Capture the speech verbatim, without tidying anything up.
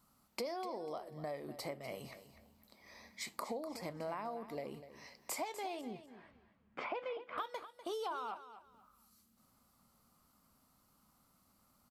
Still no Timmy. She called him loudly. Timmy! Timmy, come here!